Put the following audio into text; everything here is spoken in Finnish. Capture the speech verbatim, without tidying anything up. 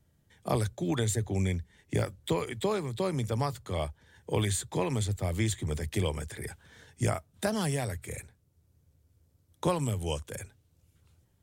alle kuuden sekunnin ja to, to, toimintamatkaa olisi kolmesataaviisikymmentä kilometriä. Ja tämän jälkeen kolme vuoteen